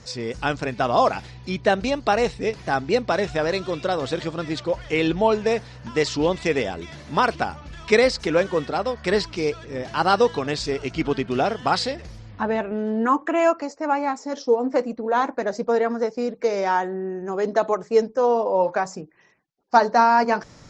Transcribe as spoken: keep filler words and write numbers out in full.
se ha enfrentado ahora. Y también parece, también parece haber encontrado Sergio Francisco el molde de su once ideal. Marta, ¿crees que lo ha encontrado? ¿Crees que eh, ha dado con ese equipo titular base? A ver, no creo que este vaya a ser su once titular, pero sí podríamos decir que al noventa por ciento o casi. Falta Jan